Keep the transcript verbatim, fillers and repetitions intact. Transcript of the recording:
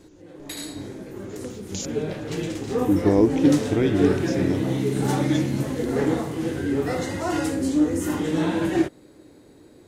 Галкин проектина.